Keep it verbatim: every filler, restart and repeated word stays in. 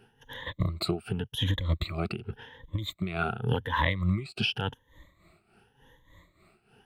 Und so findet Psychotherapie heute eben nicht mehr so geheim und mystisch statt,